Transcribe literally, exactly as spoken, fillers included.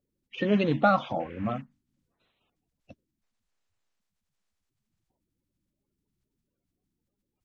生日给你办好了吗？